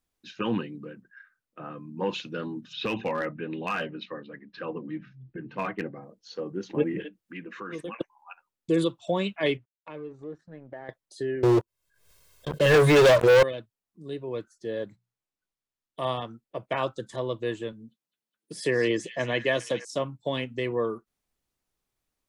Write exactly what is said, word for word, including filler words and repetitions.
filming, but um, most of them so far have been live, as far as I can tell, that we've been talking about. So this might be, be the first one. There's a point I I was listening back to an interview that Laura Leibowitz did um, about the television series, and I guess at some point they were